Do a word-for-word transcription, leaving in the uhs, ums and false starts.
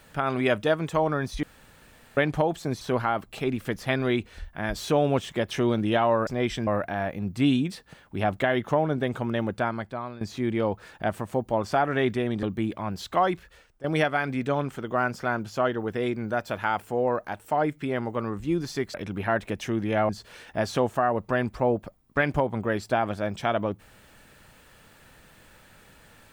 panel. We have Devin Toner and Stu Brent Popson, so have Katie Fitzhenry. Uh, so much to get through in the hour. Nation, or uh, indeed, we have Gary Cronin then coming in with Dan McDonald in studio uh, for Football Saturday. Damien will be on Skype. Then we have Andy Dunn for the Grand Slam Decider with Aidan. That's at half four. At five p.m. we're going to review the six. It'll be hard to get through the hours uh, so far with Brent Pope, Brent Pope and Grace Davitt, and chat about